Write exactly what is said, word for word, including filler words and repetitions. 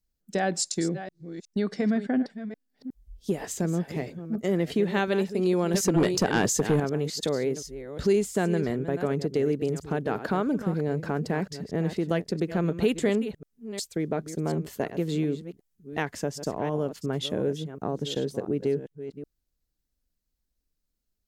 Dad's too. You okay, my friend? Yes, I'm okay. And if you have anything you want to submit to us, if you have any stories, please send them in by going to daily beans pod dot com and clicking on contact. And if you'd like to become a patron, it's three bucks a month. That gives you access to all of my shows, all the shows that we do.